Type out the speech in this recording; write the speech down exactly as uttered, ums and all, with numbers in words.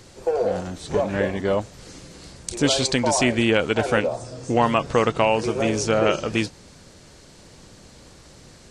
Uh, it's getting ready to go. It's interesting to see the uh, the different warm-up protocols of these uh, of these